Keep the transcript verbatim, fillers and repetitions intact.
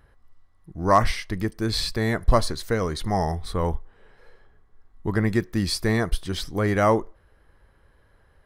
rush to get this stamp. Plus it's fairly small, so we're going to get these stamps just laid out.